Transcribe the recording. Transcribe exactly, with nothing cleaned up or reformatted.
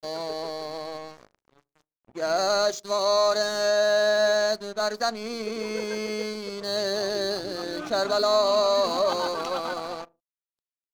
گشت وارد بر زمین کربلا.